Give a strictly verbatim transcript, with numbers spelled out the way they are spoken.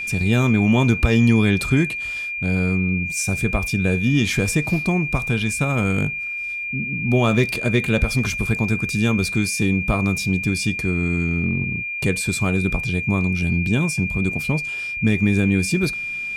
c'est rien, mais au moins de pas ignorer le truc. Euh, ça fait partie de la vie et je suis assez content de partager ça euh, bon avec avec la personne que je peux fréquenter au quotidien parce que c'est une part d'intimité aussi que qu'elle se sent à l'aise de partager avec moi, donc j'aime bien, c'est une preuve de confiance, mais avec mes amis aussi parce que